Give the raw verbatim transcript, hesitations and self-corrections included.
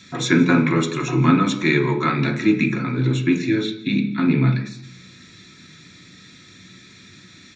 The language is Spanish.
Presentan rostros humanos que evocan la crítica de los vicios y animales.